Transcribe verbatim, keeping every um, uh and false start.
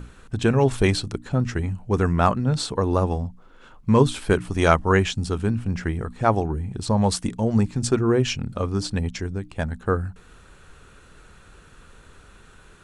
The general face of the country, whether mountainous or level, most fit for the operations of infantry or cavalry, is almost the only consideration of this nature that can occur.